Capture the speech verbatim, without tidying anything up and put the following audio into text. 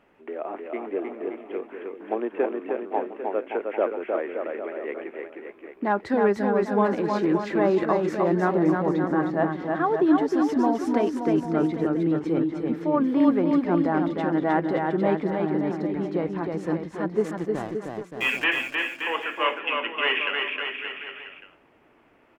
They are asking the leaders to monitor on such travel sites. Now, tourism is one issue, trade obviously another important matter. How are the interests of small states noted at the meeting? Before leaving to come down to Trinidad, Jamaica's Prime Minister P J Patterson had this to say. In this process of integration,